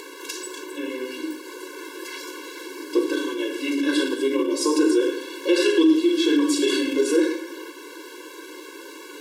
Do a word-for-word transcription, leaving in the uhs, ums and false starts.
טוב, תכף אני אגיד, איך שהם מבינו לעשות את זה, איך הם בודקים שהם מצליחים בזה?